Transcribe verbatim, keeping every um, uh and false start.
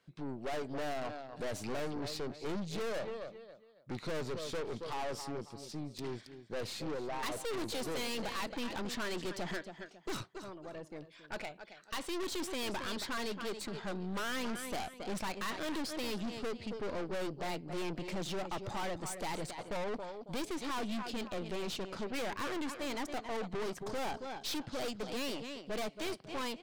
people right now that's languishing in jail because of certain policy and procedures that she allowed. I see what you're saying, but I think I'm trying to get to her. I don't know what I was doing. Okay, I see what you're saying, but I'm trying to get to her mindset. It's like, I understand you put people away back then because you're a part of the status quo. This is how you can advance your career. I understand that's the old boys club. She played the game, but at this point,